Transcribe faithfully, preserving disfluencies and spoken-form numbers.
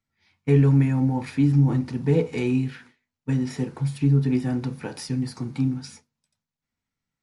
El homeomorfismo entre B e Ir puede ser construido utilizando fracciones continuas.